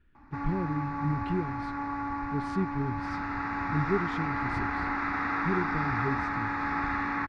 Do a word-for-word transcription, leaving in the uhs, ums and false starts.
The party in the kiosk was sepoys and British officers, headed by Hastings.